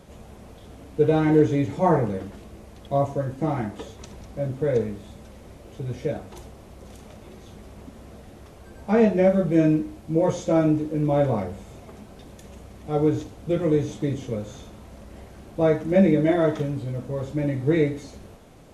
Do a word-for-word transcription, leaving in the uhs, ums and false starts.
The diners eat heartily, offering thanks and praise to the chef. I had never been more stunned in my life. I was literally speechless. Like many Americans, and of course many Greeks,